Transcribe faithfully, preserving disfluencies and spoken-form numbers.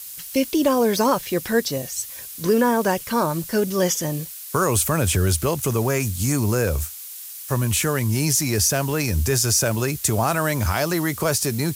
fifty dollars off your purchase. Blue Nile dot com, code LISTEN. Burrow's furniture is built for the way you live. From ensuring easy assembly and disassembly to honoring highly requested new